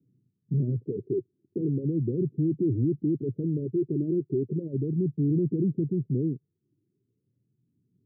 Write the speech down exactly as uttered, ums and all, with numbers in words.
માફ કરશો, પણ મને ડર છે કે હું તે પ્રસંગ માટે તમારા કેકના ઓર્ડરને પૂર્ણ કરી શકીશ નહીં.